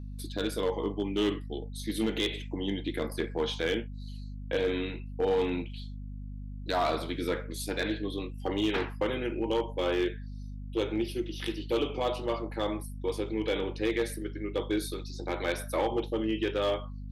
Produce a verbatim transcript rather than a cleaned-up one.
Zum Teil ist es auch irgendwo nirgendwo. Es ist wie so eine gated Community, kannst du dir vorstellen. Ähm, und ja, also wie gesagt, es ist halt eigentlich nur so ein Familien- und Freundinnenurlaub, weil du halt nicht wirklich richtig dolle Party machen kannst. Du hast halt nur deine Hotelgäste, mit denen du da bist, und die sind halt meistens auch mit Familie da.